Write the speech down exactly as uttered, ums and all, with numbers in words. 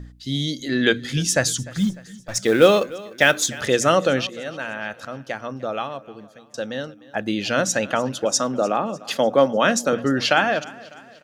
Puis le prix s'assouplit. Parce que là, quand tu présentes un G N à trente à quarante dollars pour une fin de semaine à des gens, cinquante à soixante dollars, qui font comme moi, c'est un peu cher.